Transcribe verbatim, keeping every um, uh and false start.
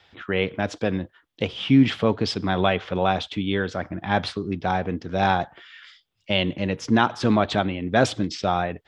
create. And that's been a huge focus of my life for the last two years. I can absolutely dive into that. And, and it's not so much on the investment side,